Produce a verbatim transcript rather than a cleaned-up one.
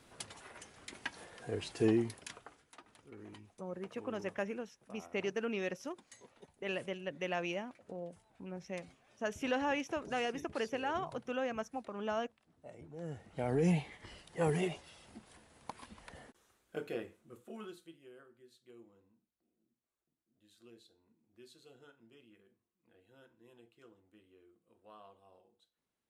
There's two. Mejor dicho, conocer casi los misterios del universo, de la, de, la, de la vida, o no sé. O sea, ¿sí los has visto, lo habías visto por ese lado, o tú lo veías más como por un lado de... Y'all ready? Y'all ready? Okay, before this video ever gets going, just listen. This is a hunting video, a hunting and a killing video of wild hogs.